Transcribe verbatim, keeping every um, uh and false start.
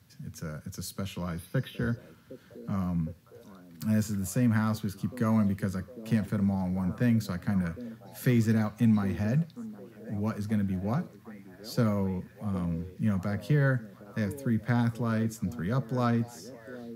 It's a it's a specialized fixture. Um, and this is the same house. We just keep going because I can't fit them all in one thing. So I kind of phase it out in my head. What is going to be what? So um, you know, back here they have three path lights and three up lights.